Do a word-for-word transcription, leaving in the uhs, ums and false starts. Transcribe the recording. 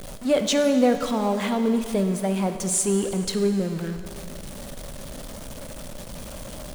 Yet during their call, how many things they had to see and to remember.